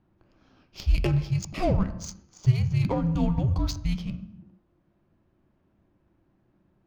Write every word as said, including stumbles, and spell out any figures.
He and his parents say they are no longer speaking.